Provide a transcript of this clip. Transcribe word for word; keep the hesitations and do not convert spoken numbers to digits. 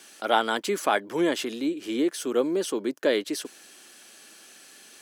रानाची फाटभूंय आशिल्ली ही एक सुरम्य सोबीतकायेची सुवात.